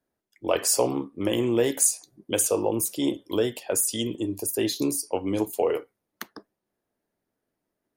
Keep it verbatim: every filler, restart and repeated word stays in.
Like some Maine lakes, Messalonskee Lake has seen infestations of milfoil.